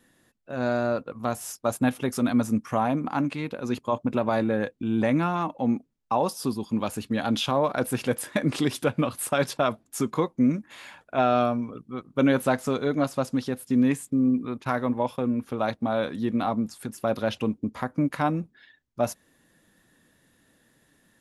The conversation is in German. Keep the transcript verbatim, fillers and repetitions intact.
äh, was, was Netflix und Amazon Prime angeht. Also ich brauche mittlerweile länger, um auszusuchen, was ich mir anschaue, als ich letztendlich dann noch Zeit habe zu gucken. Ähm, wenn du jetzt sagst, so irgendwas, was mich jetzt die nächsten Tage und Wochen vielleicht mal jeden Abend für zwei, drei Stunden packen kann, was